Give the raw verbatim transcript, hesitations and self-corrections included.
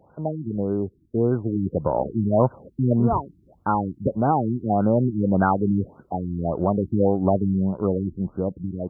you know, is readable, you know, and, right. um, but now, um, in, in a monogamous, um, wonderful, loving relationship, be like,